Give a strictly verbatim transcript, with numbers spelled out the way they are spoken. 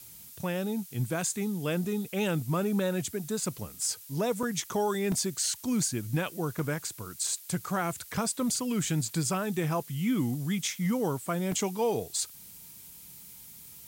planning, investing, lending, and money management disciplines. Leverage Corient's exclusive network of experts to craft custom solutions designed to help you reach your financial goals.